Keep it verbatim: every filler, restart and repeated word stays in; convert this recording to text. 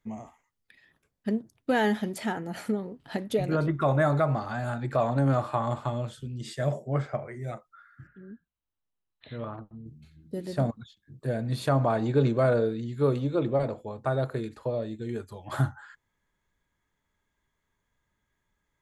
嘛？很不然很惨的那种很卷的。对啊，你搞那样干嘛呀？你搞那样好像好像是你嫌活少一样，嗯，对吧？对对对，像对啊，你想把一个礼拜的一个一个礼拜的活，大家可以拖到一个月做嘛？